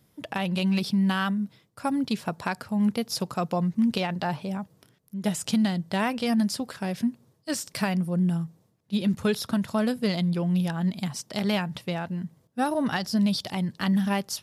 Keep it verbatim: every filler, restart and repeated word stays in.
und eingänglichen Namen kommen die Verpackungen der Zuckerbomben gern daher. Dass Kinder da gerne zugreifen, ist kein Wunder. Die Impulskontrolle will in jungen Jahren erst erlernt werden. Warum also nicht einen Anreiz